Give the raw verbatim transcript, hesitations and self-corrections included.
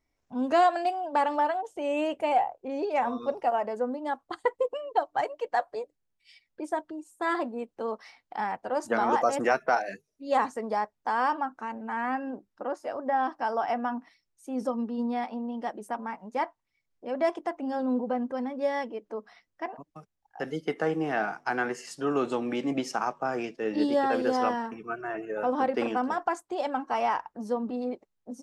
Enggak, mending bareng-bareng sih. Kayak, iya ampun Oh, kalau ada zombie ngapain? Ngapain kita pi- pisah-pisah gitu. Nah, terus jangan bawa lupa deh, senjata ya. iya senjata, makanan. Terus ya udah, kalau emang si zombinya ini nggak bisa manjat, ya udah kita tinggal nunggu bantuan aja gitu. Kan Oh, tadi kita ini ya analisis dulu zombie ini bisa apa gitu ya. Jadi iya kita bisa iya. selamat gimana ya. Kalau hari Penting itu. pertama pasti emang kayak zombie